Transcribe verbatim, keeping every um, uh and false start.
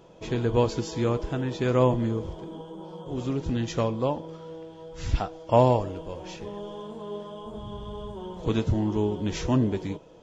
که لباس سیاه تنش راه میفته. حضورتون انشاءالله فعال باشه، خودتون رو نشون بدید.